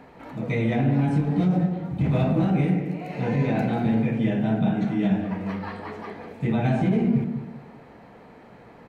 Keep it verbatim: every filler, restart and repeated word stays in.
Oke, yang ngasih upah dibawa pulang ya, nanti nggak nambah kegiatan panitia. Terima kasih.